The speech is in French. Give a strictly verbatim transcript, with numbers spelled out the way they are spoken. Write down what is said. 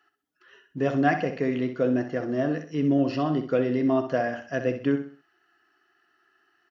Bernac accueille l'école maternelle et Montjean l'école élémentaire, avec deux